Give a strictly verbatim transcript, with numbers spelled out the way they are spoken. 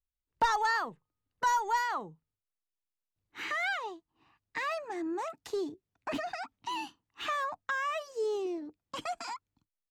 Bow wow! Bow wow! Hi, I'm a monkey. How are you?